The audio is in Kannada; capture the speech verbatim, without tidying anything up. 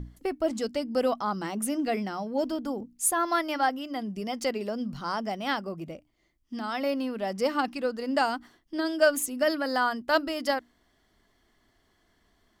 ಪೇಪರ್ ಜೊತೆಗ್ ಬರೋ ಆ ಮ್ಯಾಗಜೀನ್‌ಗಳ್ನ ಓದೋದು ಸಾಮಾನ್ಯವಾಗಿ ನನ್ ದಿನಚರಿಲೊಂದ್ ಭಾಗನೇ ಆಗೋಗಿದೆ. ನಾಳೆ ನೀವ್ ರಜೆ ಹಾಕಿರೋದ್ರಿಂದ ನಂಗವ್ ಸಿಗಲ್ವಲ ಅಂತ ಬೇಜಾರು.